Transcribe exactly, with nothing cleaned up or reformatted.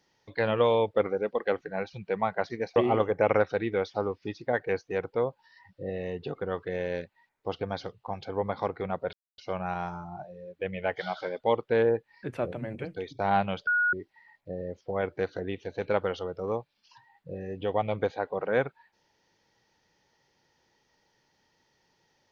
Que no lo perderé porque al final es un tema casi de eso a lo Sí, que te has referido, es salud física, que es cierto. Eh, yo creo que pues que me so- conservo mejor que una persona eh, de mi edad que no hace deporte, eh, exactamente. estoy sano, estoy eh, fuerte, feliz, etcétera, pero sobre todo eh, yo cuando empecé a correr